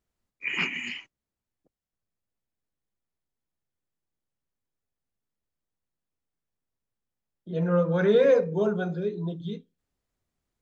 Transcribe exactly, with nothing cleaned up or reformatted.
என்னோட ஒரே கோல் வந்து இன்னைக்கு